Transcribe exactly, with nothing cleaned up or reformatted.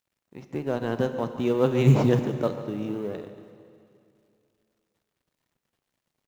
We still got another forty over minutes just to talk to you, right?